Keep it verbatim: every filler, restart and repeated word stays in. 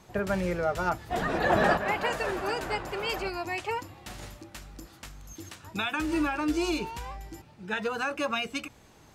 Doctor बन गए बाबा। बैठो, तुम बहुत बदतमीज हो, बैठो। मैडम जी मैडम जी गजोधर के भैंसी